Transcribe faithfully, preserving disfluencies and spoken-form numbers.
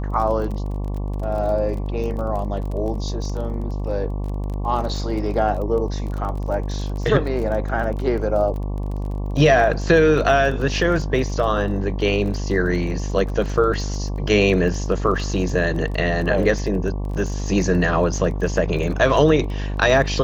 college uh, gamer on like old systems, but honestly, they got a little too complex for me, and I kind of gave it up. Yeah, so uh, the show is based on the game series. Like, the first game is the first season, and I'm guessing that this season now is like the second game. I've only, I actually